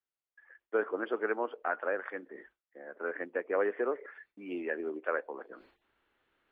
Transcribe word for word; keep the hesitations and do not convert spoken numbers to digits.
Entonces, con eso queremos atraer gente, atraer gente aquí a Vallejeros y, ya digo, evitar la despoblación.